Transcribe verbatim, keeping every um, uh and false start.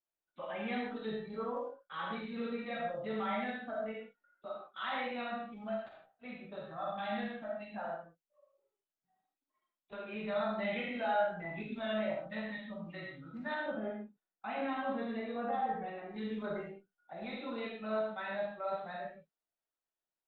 તો અહીંયા મૂકી દે zero, આ બી zero થઈ ગયા, બધે માઈનસ છત્રીસ. તો આ એરિયામાં કિંમત કેટલી તો જવાબ માઈનસ છત્રીસ આવે. તો એ જવાબ નેગેટિવ આવે. નેગેટિવ આવે એટલે f નું મૂલ્ય zero થી નાનું થાય. અહીં નાનું થાય એટલે કે વધારે થાય, અહીંયા બી વધે. અહીંયા શું એક પ્લસ માઈનસ પ્લસ માઈનસ